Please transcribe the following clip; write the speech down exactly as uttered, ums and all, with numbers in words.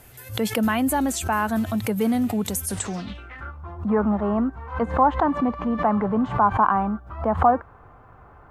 durch gemeinsames Sparen und Gewinnen Gutes zu tun. Jürgen Rehm ist Vorstandsmitglied beim Gewinnsparverein der Volk